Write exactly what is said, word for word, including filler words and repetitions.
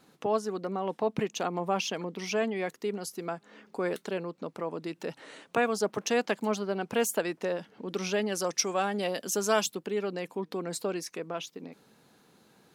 pozivu da malo popričamo o vašem udruženju i aktivnostima koje trenutno provodite. Pa evo za početak možda da nam predstavite Udruženje za očuvanje, za zaštitu prirodne i kulturno-istorijske baštine.